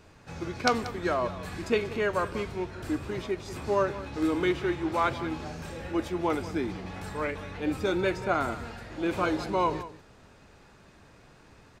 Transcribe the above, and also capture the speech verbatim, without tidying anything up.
So we coming for y'all. We taking care of our people. We appreciate your support, and we're gonna make sure you're watching what you want to see. Right. And until next time, live how you smoke.